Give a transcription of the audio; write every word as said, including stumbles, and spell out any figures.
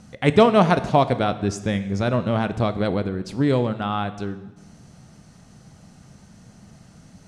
I don't know how to talk about this thing because I don't know how to talk about whether it's real or not. Or